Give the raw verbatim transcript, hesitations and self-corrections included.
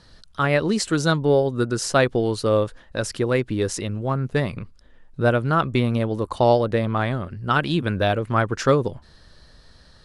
I at least resemble the disciples of Aesculapius in one thing, that of not being able to call a day my own, not even that of my betrothal.